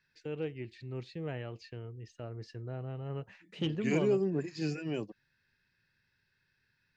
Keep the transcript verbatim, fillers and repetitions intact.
Sara Gülçin, Nurçin ve Yalçın ister misin? Na, na, na, na. Bildin mi onu? Görüyordum da hiç izlemiyordum.